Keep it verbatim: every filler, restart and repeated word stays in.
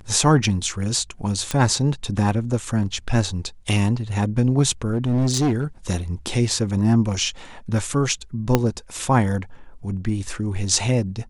The sergeant's wrist was fastened to that of the French peasant, and it had been whispered in his ear that in case of an ambush, the first bullet fired would be through his head.